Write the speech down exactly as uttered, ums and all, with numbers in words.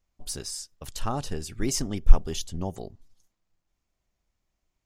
Synopsis of Tata's recently published novel.